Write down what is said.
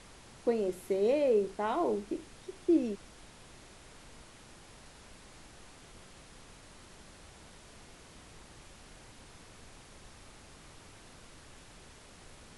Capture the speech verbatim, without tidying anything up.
conhecer e tal? O que, que, que...